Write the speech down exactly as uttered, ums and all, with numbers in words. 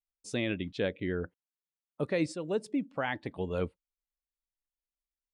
sanity check here. Okay, so let's be practical though.